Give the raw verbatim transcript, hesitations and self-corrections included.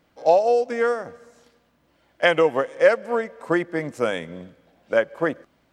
all the earth, and over every creeping thing that creepeth.